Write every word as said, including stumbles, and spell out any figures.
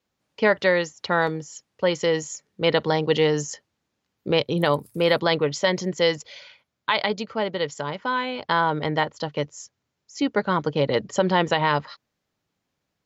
characters, terms, places, made-up languages, ma- you know, made-up language sentences. I, I do quite a bit of sci-fi, um, and that stuff gets super complicated. Sometimes I have